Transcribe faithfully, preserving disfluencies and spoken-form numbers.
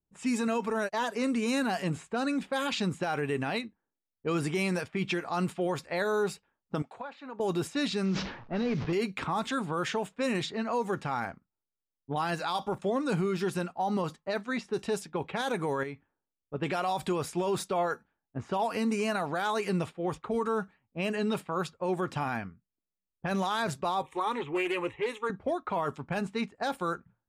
Season opener at Indiana in stunning fashion Saturday night. It was a game that featured unforced errors, some questionable decisions, and a big controversial finish in overtime. Lions outperformed the Hoosiers in almost every statistical category, but they got off to a slow start and saw Indiana rally in the fourth quarter and in the first overtime. Penn Live's Bob Flounders weighed in with his report card for Penn State's effort